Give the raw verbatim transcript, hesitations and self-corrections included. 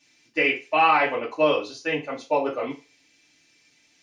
day five on the close. This thing comes public on